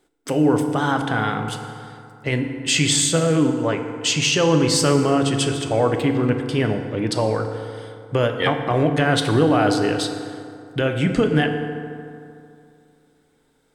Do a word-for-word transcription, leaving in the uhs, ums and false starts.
four or five times. And she's so, like, she's showing me so much, it's just hard to keep her in the kennel. Like, it's hard. But yeah. I, I want guys to realize this. Doug, you putting that